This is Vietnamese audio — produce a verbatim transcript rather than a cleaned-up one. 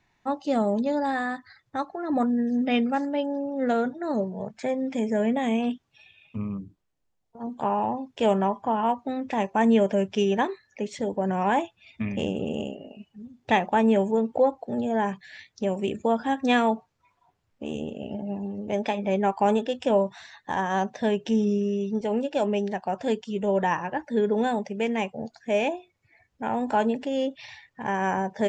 Nó, kiểu như là, nó cũng là một nền văn minh lớn ở trên thế giới này. Ừm. Nó có, kiểu, nó có, trải qua nhiều thời kỳ lắm, lịch sử của nó ấy, thì Ừm. trải qua nhiều vương quốc cũng như là nhiều vị vua khác nhau. Thì bên cạnh đấy nó có những cái, kiểu, à, thời kỳ giống như kiểu mình là có thời kỳ đồ đá các thứ, đúng không? Thì bên này cũng thế, nó cũng có những cái, à, thời